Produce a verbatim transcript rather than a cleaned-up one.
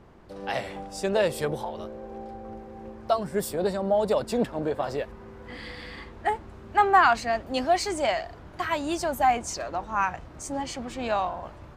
哎，现在学不好了，当时学的像猫叫，经常被发现。哎，那麦老师，你和师姐大一就在一起了的话，现在是不是有